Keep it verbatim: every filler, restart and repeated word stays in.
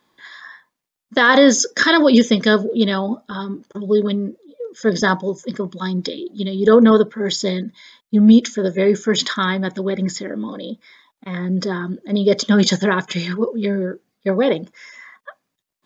that is kind of what you think of, you know, um, probably when, for example, think of blind date. You know, you don't know the person, you meet for the very first time at the wedding ceremony, and um, and you get to know each other after your your your wedding.